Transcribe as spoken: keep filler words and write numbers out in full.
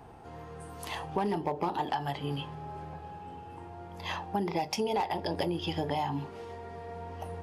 Wannan babban al'amari ne wanda da tun yana ɗan ƙanƙani kika gaya mu.